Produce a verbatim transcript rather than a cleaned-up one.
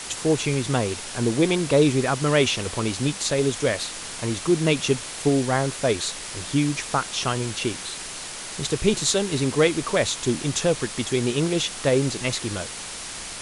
fortune is made, and the women gaze with admiration upon his neat sailor's dress, and his good-natured, full round face, and huge, fat, shining cheeks. Mister Peterson is in great request to interpret between the English, Danes and Eskimo.